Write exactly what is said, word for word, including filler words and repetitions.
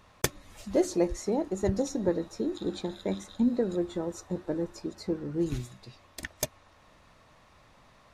Dyslexia is a disability which affects individuals' ability to read.